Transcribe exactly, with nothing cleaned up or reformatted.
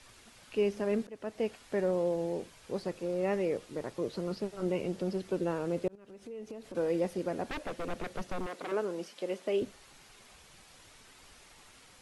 que estaba en Prepatec, pero, o sea, que era de Veracruz o no sé dónde, entonces pues la metieron a residencias, pero ella se iba a la prepa, que la prepa está en otro lado, ni siquiera está ahí.